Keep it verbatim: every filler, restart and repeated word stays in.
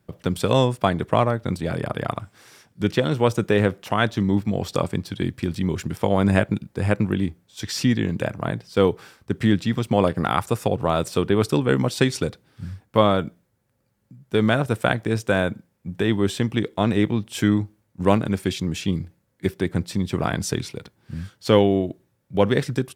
themselves, buying the product, and yada, yada, yada. The challenge was that they have tried to move more stuff into the P L G motion before, and hadn't, they hadn't really succeeded in that, right? So the P L G was more like an afterthought, right? So they were still very much sales-led. Mm. But the matter of the fact is that they were simply unable to run an efficient machine if they continue to rely on sales-led. Mm. So what we actually did